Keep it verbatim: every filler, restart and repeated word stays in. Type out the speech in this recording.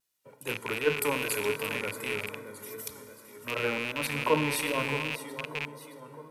del proyecto donde se votó negativa. Nos reunimos en comisión